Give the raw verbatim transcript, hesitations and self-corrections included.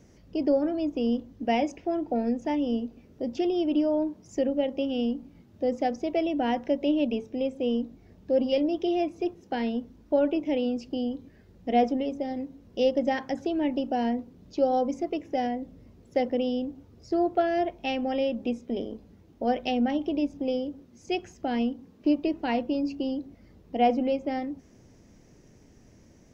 कि दोनों में से बेस्ट फ़ोन कौन सा है। तो चलिए वीडियो शुरू करते हैं। तो सबसे पहले बात करते हैं डिस्प्ले से। तो रियलमी की है six point forty three inch की, रेजोल्यूशन एक हज़ार अस्सी मल्टीपल चौबीस pixel, screen super AMOLED display और एम आई की display six point fifty five inch की, रेजोल्यूशन